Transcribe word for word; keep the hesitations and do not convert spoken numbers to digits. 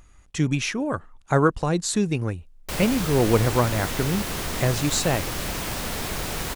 "To be sure," I replied soothingly. "Any girl would have run after me, as you say."